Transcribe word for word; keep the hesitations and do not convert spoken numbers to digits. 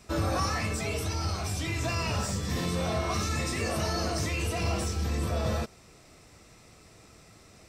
My Jesus! Jesus! My Jesus! Jesus!